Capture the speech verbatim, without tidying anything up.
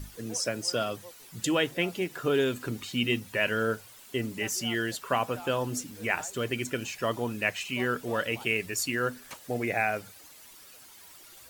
in the sense of, do I think it could have competed better in this year's crop of films? Yes. Do I think it's going to struggle next year, or A K A this year, when we have